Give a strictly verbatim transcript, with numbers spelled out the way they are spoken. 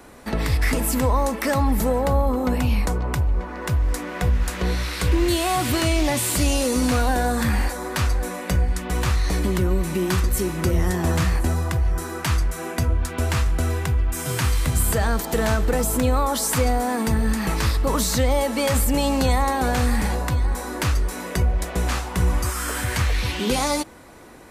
Хоть волком вой, невыносимо любить тебя. Завтра проснешься уже без меня. Я